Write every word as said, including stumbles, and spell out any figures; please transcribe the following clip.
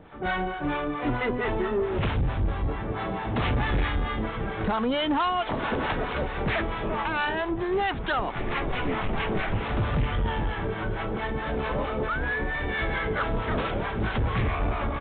Coming in hot and lift off.